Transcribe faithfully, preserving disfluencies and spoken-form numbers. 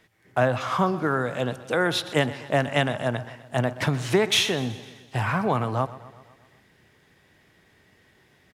a hunger and a thirst and, and, and, a, and, a, and a conviction that I want to love.